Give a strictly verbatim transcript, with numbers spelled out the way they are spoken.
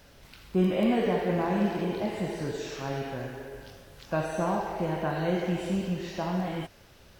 dem Engel der Gemeinde in Ephesus schreibe, das sagt der, da hält die sieben Sterne in